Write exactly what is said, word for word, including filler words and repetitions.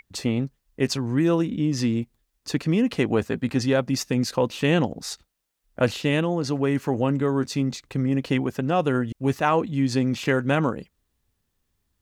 routine, it's really easy to communicate with it because you have these things called channels. A channel is a way for one Go routine to communicate with another without using shared memory.